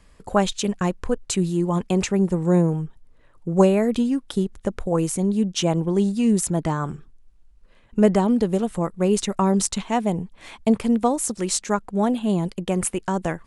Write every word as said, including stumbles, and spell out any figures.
The question I put to you on entering the room. Where do you keep the poison you generally use, madame? Madame de Villefort raised her arms to heaven and convulsively struck one hand against the other.